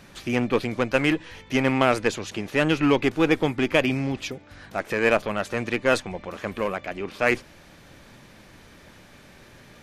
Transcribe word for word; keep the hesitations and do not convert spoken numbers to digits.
ciento cincuenta mil tienen más de esos quince años, lo que puede complicar y mucho acceder a zonas céntricas como por ejemplo la calle Urzaiz